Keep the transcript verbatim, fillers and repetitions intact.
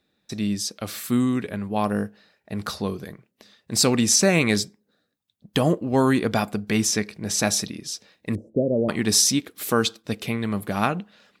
necessities of food and water and clothing. And so what he's saying is, don't worry about the basic necessities. Instead, I want you to seek first the kingdom of God